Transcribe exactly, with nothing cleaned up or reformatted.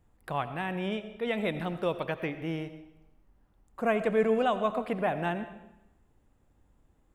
ก่อนหน้านี้ก็ยังเห็นทำตัวปกติดีใครจะไปรู้เล่าว่าเขาคิดแบบนั้น